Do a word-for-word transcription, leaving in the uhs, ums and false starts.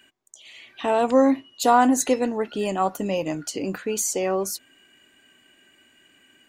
However, John has given Ricky an ultimatum to increase sales.